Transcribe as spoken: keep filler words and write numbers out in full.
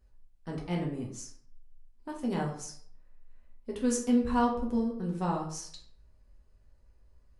and enemies. Nothing else. It was impalpable and vast.